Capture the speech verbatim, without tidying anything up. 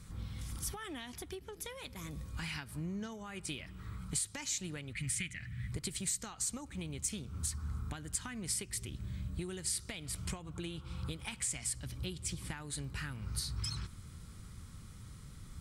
So why on earth do people do it then? I have no idea, especially when you consider that if you start smoking in your teens, by the time you're sixty, you will have spent probably in excess of eighty thousand pounds.